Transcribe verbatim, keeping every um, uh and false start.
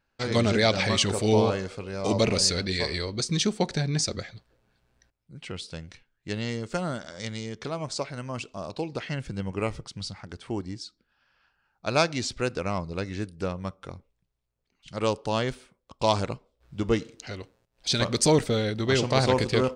حقون الرياض حيشوفوه وبرا السعودية. ايوه بس نشوف وقتها النسب احنا. interesting. يعني فعلا يعني كلامك صح. لما اطول دحين في الديموغرافيكس مثلا حقت فوديز الاقي سبريد اراوند، الاقي جدة، مكة، الرياض، الطائف، القاهرة، دبي. حلو عشانك ف... بتصور في دبي والقاهرة كتير.